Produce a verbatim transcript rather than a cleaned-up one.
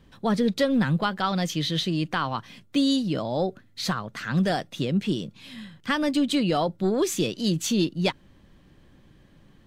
哇，这个蒸南瓜糕呢，其实是一道啊低油少糖的甜品，它呢就具有补血益气养